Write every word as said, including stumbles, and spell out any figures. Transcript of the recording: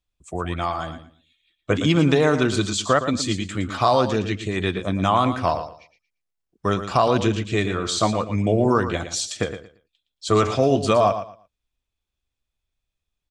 forty-nine. But even there, there's a discrepancy between college-educated and non-college, where college-educated are somewhat more against T I P. So it holds up